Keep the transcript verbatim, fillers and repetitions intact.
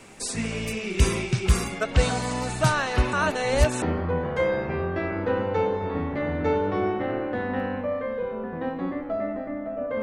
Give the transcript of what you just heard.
See the things I am honest.